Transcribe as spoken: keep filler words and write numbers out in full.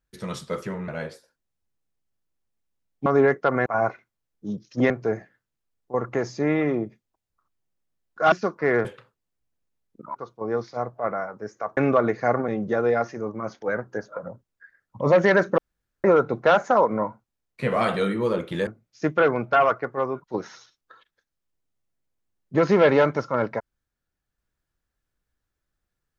visto una situación para esta. No directamente par y cliente, porque sí, caso que los podía usar para destapando, alejarme ya de ácidos más fuertes, pero, o sea, si eres propietario de tu casa o no. ¿Qué va? Yo vivo de alquiler. Sí preguntaba qué producto, pues, yo sí vería antes con el